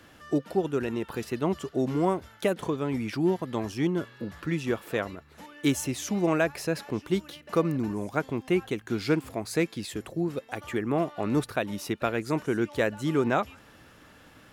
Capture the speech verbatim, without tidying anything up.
Au cours de l'année précédente, au moins quatre-vingt-huit jours dans une ou plusieurs fermes. Et c'est souvent là que ça se complique, comme nous l'ont raconté quelques jeunes Français qui se trouvent actuellement en Australie. C'est par exemple le cas d'Ilona.